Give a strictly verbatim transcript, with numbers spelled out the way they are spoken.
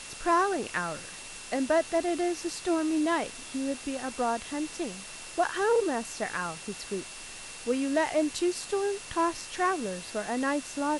It's prowling hour, and but that it is a stormy night, he would be abroad hunting. What ho, Master Owl, he squeaked. Will you let in two storm-tossed travelers for a night's lodging?